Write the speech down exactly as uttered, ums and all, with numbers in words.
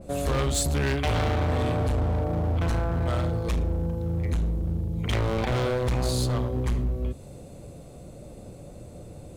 Froze through night, my love, my song.